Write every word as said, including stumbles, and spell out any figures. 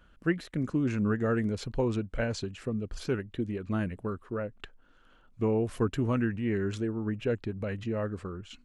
Freke's conclusion regarding the supposed passage from the Pacific to the Atlantic were correct, though for two hundred years they were rejected by geographers.